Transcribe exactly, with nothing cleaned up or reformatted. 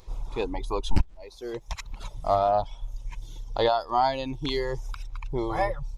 because it makes it look so much nicer. Uh, I got Ryan in here, who